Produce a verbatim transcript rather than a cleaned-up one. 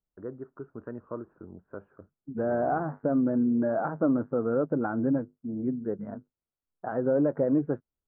الحاجات دي في قسم تاني خالص في المستشفى. ده احسن من احسن من الصيدليات اللي عندنا جدا يعني. عايز اقول لك انا نفسي